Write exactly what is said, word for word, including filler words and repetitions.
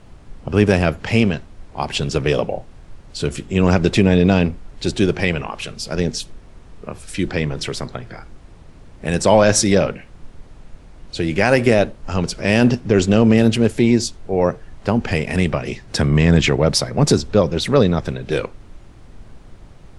I believe they have payment options available. So if you don't have the two ninety-nine, just do the payment options. I think it's a few payments or something like that. And it's all S E O'd. So you got to get a home, and there's no management fees, or don't pay anybody to manage your website. Once it's built, there's really nothing to do.